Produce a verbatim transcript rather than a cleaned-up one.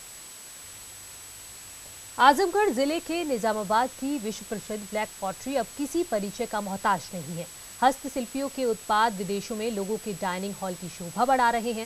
आजमगढ़ जिले के निजामाबाद की विश्व प्रसिद्ध ब्लैक पॉटरी अब किसी परिचय का मोहताज नहीं है। हस्तशिल्पियों के उत्पाद विदेशों में लोगों के डाइनिंग हॉल की शोभा बढ़ा रहे हैं।